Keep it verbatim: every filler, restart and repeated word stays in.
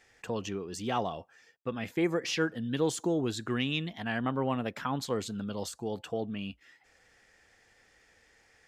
told you it was yellow. But my favorite shirt in middle school was green. And I remember one of the counselors in the middle school told me